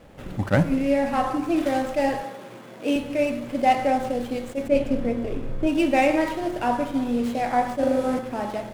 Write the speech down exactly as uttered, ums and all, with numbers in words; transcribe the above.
Okay. Junior Hopkinton Girl Scout, eighth grade Cadet Girl Associate, six eight two per three. Thank you very much for this opportunity to share our Civil War project.